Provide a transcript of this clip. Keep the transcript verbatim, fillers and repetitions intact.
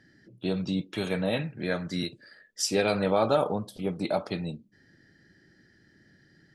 Wir haben die Pyrenäen, wir haben die Sierra Nevada und wir haben die Apennin.